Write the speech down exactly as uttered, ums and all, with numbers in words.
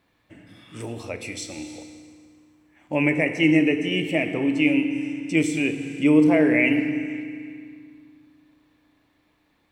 如何去生活。我们看今天的第一篇读经，就是犹太人